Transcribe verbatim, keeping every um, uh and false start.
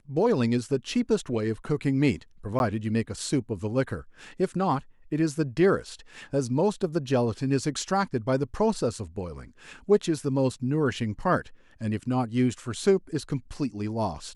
Boiling is the cheapest way of cooking meat, provided you make a soup of the liquor. If not, it is the dearest, as most of the gelatin is extracted by the process of boiling, which is the most nourishing part, and if not used for soup is completely lost.